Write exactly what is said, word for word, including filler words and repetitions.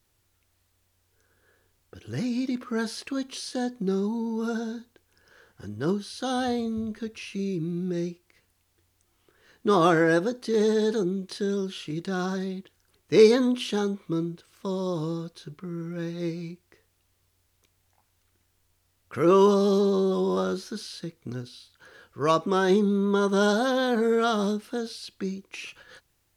But Lady Prestwich said no word, and no sign could she make, nor ever did until she died the enchantment for to break. Cruel was the sickness, robbed my mother of her speech,